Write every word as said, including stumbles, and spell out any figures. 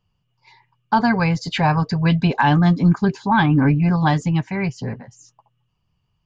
Other ways to travel to Whidbey Island include flying or utilizing a ferry service.